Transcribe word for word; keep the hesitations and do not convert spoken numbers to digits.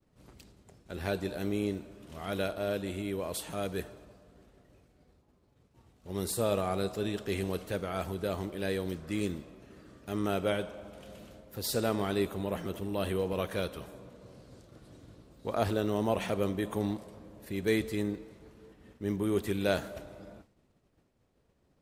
الهادي الأمين وعلى آله وأصحابه ومن سار على طريقهم واتبع هداهم إلى يوم الدين. أما بعد، فالسلام عليكم ورحمة الله وبركاته، وأهلا ومرحبا بكم في بيت من بيوت الله.